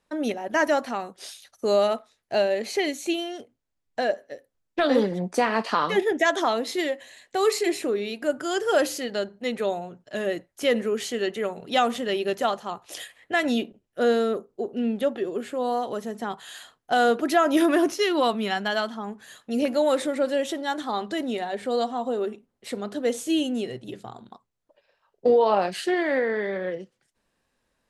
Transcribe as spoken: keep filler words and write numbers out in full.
米兰大教堂和呃圣心呃呃圣家堂。圣圣家堂是都是属于一个哥特式的那种呃建筑式的这种样式的一个教堂。那你呃我你就比如说我想想，呃不知道你有没有去过米兰大教堂？你可以跟我说说，就是圣家堂对你来说的话，会有什么特别吸引你的地方吗？我是